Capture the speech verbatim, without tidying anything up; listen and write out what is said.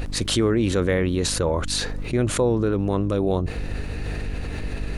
securities of various sorts. He unfolded them one by one.